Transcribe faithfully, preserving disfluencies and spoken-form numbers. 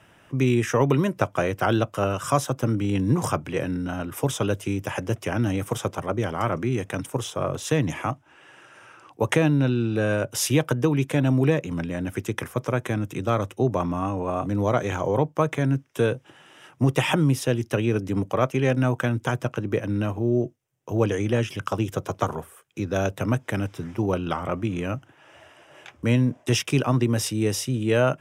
بشعوب المنطقة، يتعلق خاصة بالنخب، لأن الفرصة التي تحدثت عنها هي فرصة الربيع العربي، كانت فرصة سانحة، وكان السياق الدولي كان ملائما، لأن في تلك الفترة كانت إدارة أوباما ومن ورائها أوروبا كانت متحمسة للتغيير الديمقراطي، لأنه كانت تعتقد بأنه هو العلاج لقضية التطرف. إذا تمكنت الدول العربية من تشكيل أنظمة سياسية